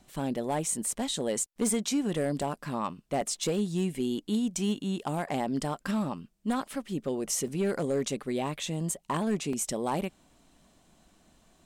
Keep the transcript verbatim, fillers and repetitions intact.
Find a licensed specialist, visit Juvederm dot com. That's J U V E D E R M dot com. Not for people with severe allergic reactions, allergies to light